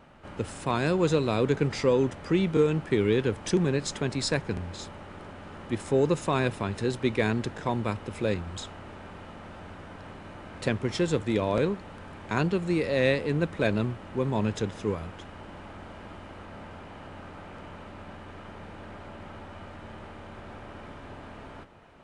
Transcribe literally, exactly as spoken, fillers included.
The fire was allowed a controlled pre-burn period of two minutes twenty seconds before the firefighters began to combat the flames. Temperatures of the oil and of the air in the plenum were monitored throughout.